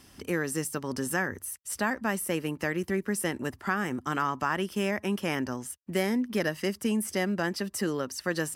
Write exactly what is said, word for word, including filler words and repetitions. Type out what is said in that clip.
Irresistible desserts. Start by saving thirty-three percent with Prime on all body care and candles. Then get a fifteen-stem bunch of tulips for just